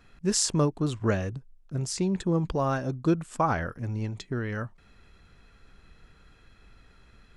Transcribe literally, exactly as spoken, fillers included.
This smoke was red and seemed to imply a good fire in the interior.